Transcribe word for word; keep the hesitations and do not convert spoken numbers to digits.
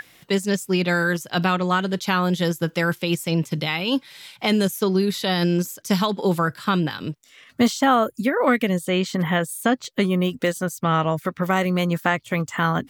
business leaders about a lot of the challenges that they're facing today and the solutions to help overcome them. Michelle, your organization has such a unique business model for providing manufacturing talent